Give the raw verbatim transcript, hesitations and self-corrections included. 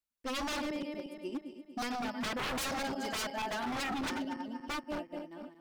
ನನ್ನ